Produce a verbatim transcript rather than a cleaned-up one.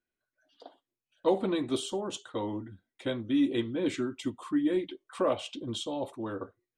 Opening the source code can be a measure to create trust in software.